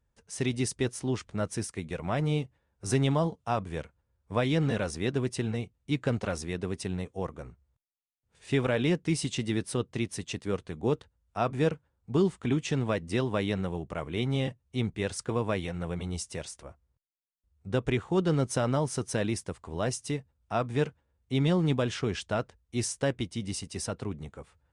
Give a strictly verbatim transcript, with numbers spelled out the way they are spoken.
среди спецслужб нацистской Германии занимал Абвер, военный разведывательный и контрразведывательный орган. В феврале тысяча девятьсот тридцать четвёртый год Абвер был включен в отдел военного управления Имперского военного министерства. До прихода национал-социалистов к власти Абвер имел небольшой штат из ста пятидесяти сотрудников,